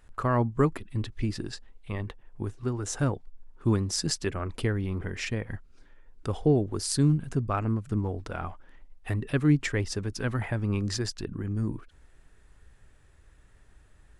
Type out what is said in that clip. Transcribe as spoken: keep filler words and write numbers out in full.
Carl broke it into pieces, and, with Lilith's help, who insisted on carrying her share, the whole was soon at the bottom of the Moldau, and every trace of its ever having existed removed.